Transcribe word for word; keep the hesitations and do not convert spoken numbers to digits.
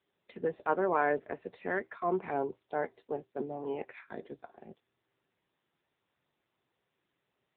to this otherwise esoteric compound starts with the maleic hydrazide.